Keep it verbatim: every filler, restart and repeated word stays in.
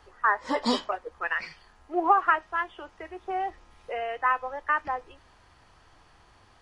حرف استفاده کنن. موها حتما شسته بشه، در واقع قبل از این